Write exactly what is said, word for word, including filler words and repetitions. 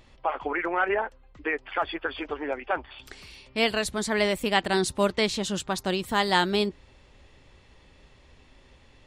para cubrir un área de casi trescientos mil habitantes. El responsable de Ciga Transporte, Xesús Pastoriza, lamenta